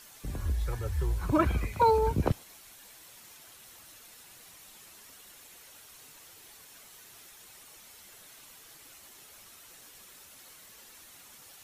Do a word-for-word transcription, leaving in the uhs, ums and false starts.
Sur bateau. Ouais.